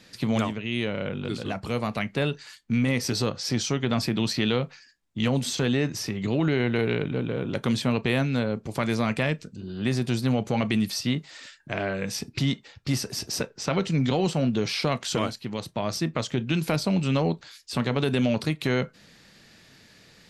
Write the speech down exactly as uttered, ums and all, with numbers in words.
Est-ce qu'ils vont non. livrer euh, le, la preuve en tant que telle? Mais c'est ça, c'est sûr que dans ces dossiers-là, ils ont du solide, c'est gros le, le, le, le, la Commission européenne pour faire des enquêtes. Les États-Unis vont pouvoir en bénéficier. Euh, puis puis ça, ça, ça va être une grosse onde de choc sur ouais. ce qui va se passer parce que d'une façon ou d'une autre, ils sont capables de démontrer que